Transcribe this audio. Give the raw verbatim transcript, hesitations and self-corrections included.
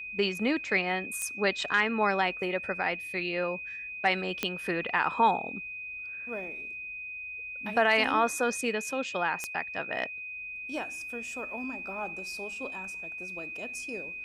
these nutrients, which I'm more likely to provide for you by making food at home. Right. But I, think... I also see the social aspect of it. Yes, for sure. Oh my God, the social aspect is what gets you.